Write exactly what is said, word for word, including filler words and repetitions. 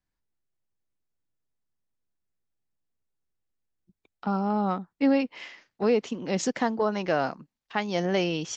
啊，因为我也听也是看过那个攀岩类